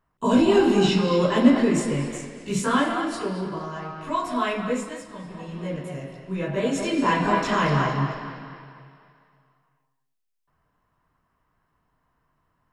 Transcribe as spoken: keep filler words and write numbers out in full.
Audio, visual and acoustics. Designed and installed by ProTime Business Company Limited. We are based in Bangkok, Thailand.